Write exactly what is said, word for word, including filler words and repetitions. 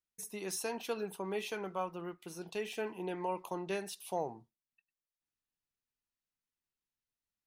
It's the essential information about the representation in a more condensed form.